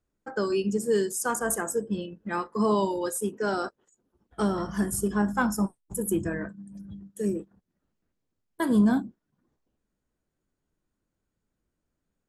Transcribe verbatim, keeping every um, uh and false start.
抖音就是刷刷小视频，然后过后我是一个呃很喜欢放松自己的人。对，那你呢？